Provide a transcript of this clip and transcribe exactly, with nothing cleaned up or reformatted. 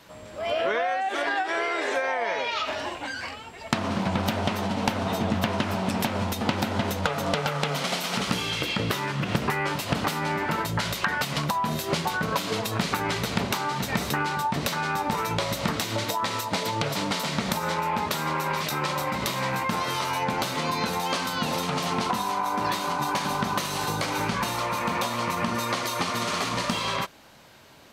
Where's the music?